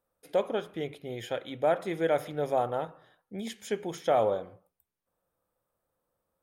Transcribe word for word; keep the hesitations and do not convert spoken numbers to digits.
Stokroć piękniejsza i bardziej wyrafinowana, niż przypuszczałem.